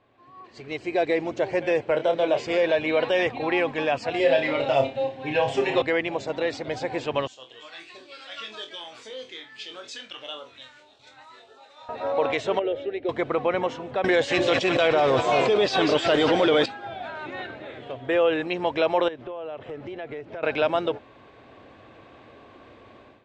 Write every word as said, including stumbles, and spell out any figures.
Significa que hay mucha gente despertando la ciudad de la libertad y descubrieron que la salida es la libertad. Y los únicos que venimos a traer ese mensaje somos nosotros. Hay gente, hay gente con fe que llenó el centro para verte. Porque somos los únicos que proponemos un cambio de ciento ochenta grados. ¿Qué ves en Rosario? ¿Cómo lo ves? Veo el mismo clamor de toda la Argentina que está reclamando